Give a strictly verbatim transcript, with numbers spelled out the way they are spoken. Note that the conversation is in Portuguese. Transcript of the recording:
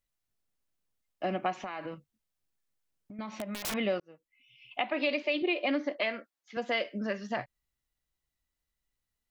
ano passado. Nossa, é maravilhoso. É porque ele sempre. Eu não sei, eu- se você. Não sei se você